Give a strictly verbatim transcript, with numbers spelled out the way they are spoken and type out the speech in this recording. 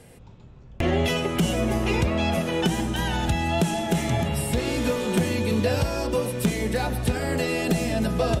Single drinking doubles, teardrops turning in the boat.